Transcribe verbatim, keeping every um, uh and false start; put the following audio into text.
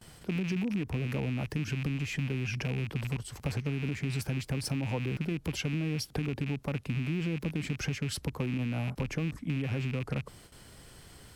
To będzie głównie polegało na tym, że będzie się dojeżdżało do dworców pasażerowie, będą się zostawić tam samochody. Tutaj potrzebne jest tego typu parkingi, żeby potem się przesiąść spokojnie na pociąg i jechać do Krakowa.